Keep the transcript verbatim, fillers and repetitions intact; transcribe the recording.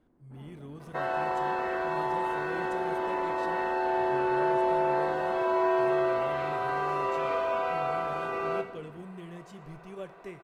मी रोज रात्रीच्या माझ्या सवयीच्या रस्त्यापेक्षा वेगळा रस्ता निवडला तर मला मी हरवण्याची किंवा मला कोणी पळवून नेण्याची भीती वाटते.